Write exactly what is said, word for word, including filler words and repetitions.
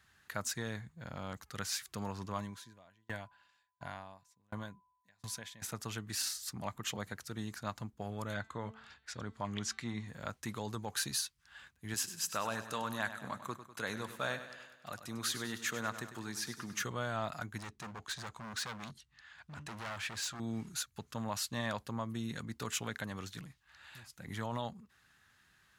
implikácie, ktoré si v tom rozhodovaní musí zvážiť a, a samozrejme ja som sa ešte nestretol, že by som mal ako človeka, ktorý na tom pohovore ako, ak sa hovorí po anglicky, tick all the boxes. Takže stále je to o nejakom ako trade-offe, ale ty musí vedieť, čo je na tej pozícii kľúčové a, a kde tie boxy ako musia byť. A tie ďalšie sú, sú potom vlastne o tom, aby, aby toho človeka nebrzdili. Yes. Takže ono